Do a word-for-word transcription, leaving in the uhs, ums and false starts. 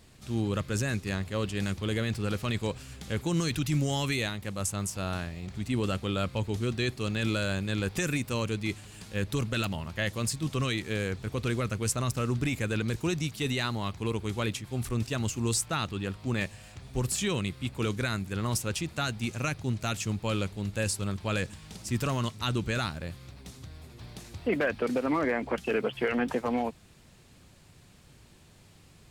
tu rappresenti anche oggi in collegamento telefonico eh, con noi, tu ti muovi, è anche abbastanza intuitivo da quel poco che ho detto, nel, nel territorio di eh, Tor Bella Monaca. Ecco, anzitutto noi eh, per quanto riguarda questa nostra rubrica del mercoledì chiediamo a coloro con i quali ci confrontiamo sullo stato di alcune porzioni, piccole o grandi, della nostra città, di raccontarci un po' il contesto nel quale si trovano ad operare. Sì, beh, Tor Bella Monaca è un quartiere particolarmente famoso